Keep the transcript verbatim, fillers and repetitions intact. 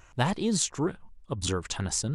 "That is true," observed Tennyson.